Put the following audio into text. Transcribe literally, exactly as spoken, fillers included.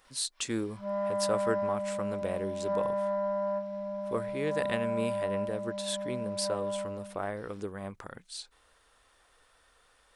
These too had suffered much from the batteries above, for here the enemy had endeavored to screen themselves from the fire of the ramparts.